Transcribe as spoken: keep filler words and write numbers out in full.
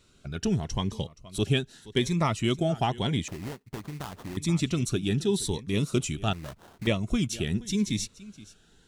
的重要窗口。昨天，北京大学光华管理学院、北京大学经济政策研究所联合举办了两会前经济